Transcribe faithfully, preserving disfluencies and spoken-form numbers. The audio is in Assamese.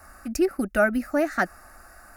সুতৰ বিষয়ে সাত